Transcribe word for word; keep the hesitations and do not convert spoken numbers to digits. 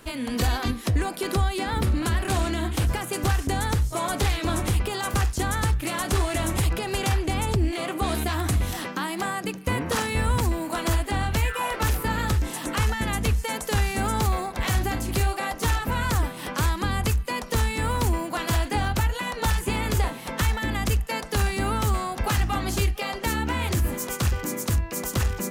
L'occhio tuo è marrone, che se guarda potremo, che la faccia creatura che mi rende nervosa. I'm addicted to you, quando te vedi che passa. I'm addicted to you, and touch you che già fa. I'm addicted to you, quando te parla e mi sente. I'm addicted to you, quando poi mi cerca da pensa.